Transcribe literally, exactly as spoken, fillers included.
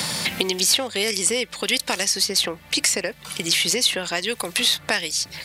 Une émission réalisée et produite par l'association Pixel Up et diffusée sur Radio Campus Paris.